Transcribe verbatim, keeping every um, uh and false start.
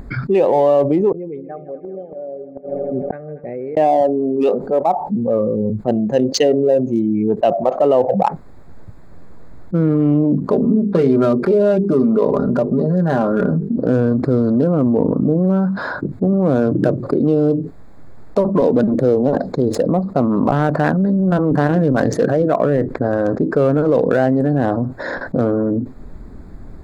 Liệu ờ, ví dụ như mình đang muốn ờ, tăng cái ờ, lượng cơ bắp ở phần thân trên lên thì tập mất có lâu không bạn? Ừm, cũng tùy vào cái cường độ bạn tập như thế nào nữa. Ờ, thường nếu mà muốn muốn muốn mà tập kiểu như tốc độ bình thường á, thì sẽ mất tầm ba tháng đến năm tháng thì bạn sẽ thấy rõ rệt là cái cơ nó lộ ra như thế nào. Ờ,